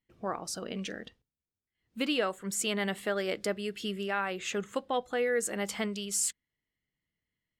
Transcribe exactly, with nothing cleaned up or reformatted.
were also injured. Video from C N N affiliate W P V I showed football players and attendees